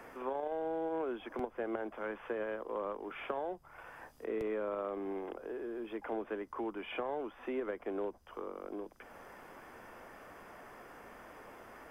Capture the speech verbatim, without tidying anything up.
Souvent, j'ai commencé à m'intéresser euh, au chant et euh, j'ai commencé les cours de chant aussi avec une autre... Une autre...